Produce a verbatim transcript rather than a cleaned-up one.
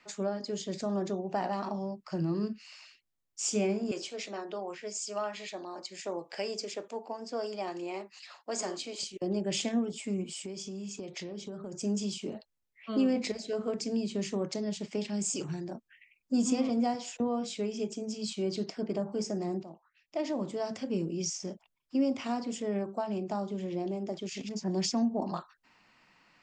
除了就是中了这五百万欧，可能钱也确实蛮多。我是希望是什么？就是我可以就是不工作一两年，我想去学那个深入去学习一些哲学和经济学，因为嗯哲学和经济学是我真的是非常喜欢的。以前人嗯家说学一些经济学就特别的晦涩难懂，但是我觉得它特别有意思，因为它就是关联到就是人们的就是日常的生活嘛。